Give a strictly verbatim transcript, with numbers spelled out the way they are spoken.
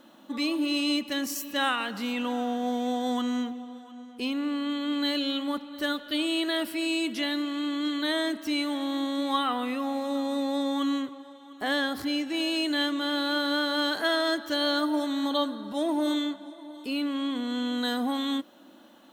به تستعجلون إن المتقين في جنات وعيون آخذين ما آتاهم ربهم إنهم